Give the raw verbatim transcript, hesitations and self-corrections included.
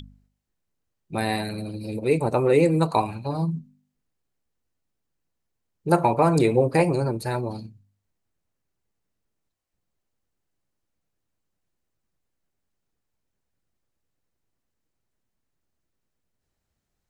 Mà lý khoa tâm lý nó còn có nó còn có nhiều môn khác nữa, làm sao mà.